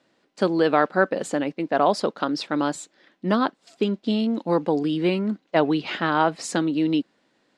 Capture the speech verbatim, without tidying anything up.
to live our purpose. And I think that also comes from us not thinking or believing that we have some unique